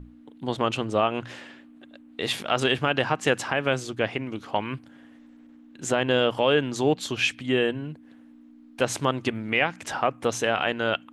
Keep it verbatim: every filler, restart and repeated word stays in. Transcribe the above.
muss man schon sagen. Ich, also ich meine, der hat es ja teilweise sogar hinbekommen, seine Rollen so zu spielen, dass man gemerkt hat, dass er eine